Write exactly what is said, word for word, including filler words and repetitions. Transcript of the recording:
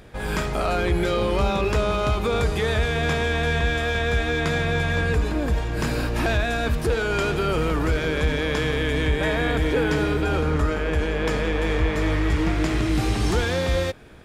I know I'll love again after the rain. After the rain. rain.